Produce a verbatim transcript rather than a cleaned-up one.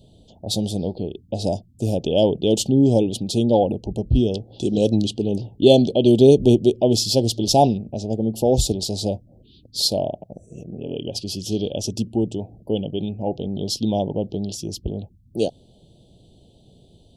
Og så sådan, okay, altså, det her, det er jo, det er jo et snydehold, hvis man tænker over det på papiret. Det er med atten, vi spiller nu. Ja, og det er jo det, og hvis de så kan spille sammen, altså, hvad kan man ikke forestille sig, så, så jeg ved ikke, hvad jeg skal sige til det. Altså, de burde jo gå ind og vinde over Bengals, lige meget hvor godt Bengals de har spillet. Ja.